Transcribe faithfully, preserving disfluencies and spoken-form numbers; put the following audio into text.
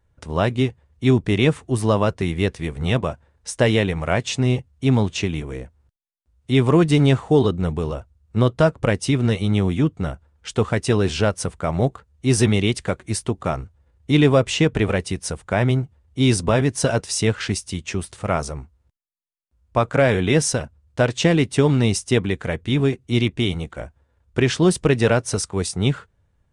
влаги, и, уперев узловатые ветви в небо, стояли мрачные и молчаливые. И вроде не холодно было, но так противно и неуютно, что хотелось сжаться в комок и замереть как истукан, или вообще превратиться в камень и избавиться от всех шести чувств разом. По краю леса торчали темные стебли крапивы и репейника, пришлось продираться сквозь них,